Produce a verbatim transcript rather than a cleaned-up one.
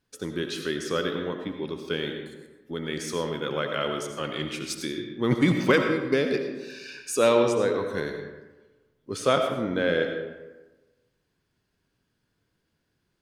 bitch face, so I didn't want people to think when they saw me that like I was uninterested when we when we met. So I was like, okay. Aside from that,